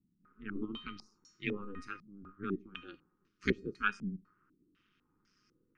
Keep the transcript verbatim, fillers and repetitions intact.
you know, along comes Elon and Tesla really trying to push this message.